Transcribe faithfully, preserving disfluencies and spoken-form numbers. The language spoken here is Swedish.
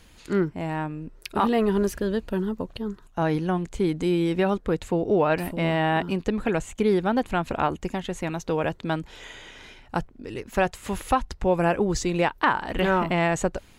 Mm. Um, och hur ja. länge har ni skrivit på den här boken? Ja, i lång tid. I, vi har hållit på i två år. Två, eh, ja. Inte med själva skrivandet framför allt, det kanske är senaste året, men att, för att få fatt på vad det här osynliga är. Ja. Eh, så att